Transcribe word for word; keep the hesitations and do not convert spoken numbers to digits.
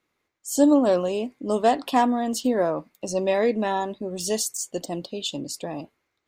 Similarly, Lovett Cameron's hero is a married man who resists the temptation to stray.